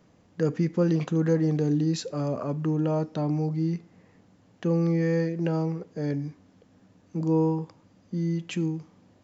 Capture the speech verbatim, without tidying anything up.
The people included in the list are Abdullah Tarmugi, Tung Yue Nang and Goh Ee Choo